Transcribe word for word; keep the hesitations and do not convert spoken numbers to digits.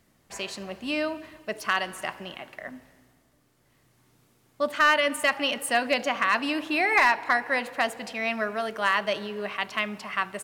Conversation with you, with Tad and Stephanie Edgar. Well, Tad and Stephanie, it's so good to have you here at Park Ridge Presbyterian. We're really glad that you had time to have this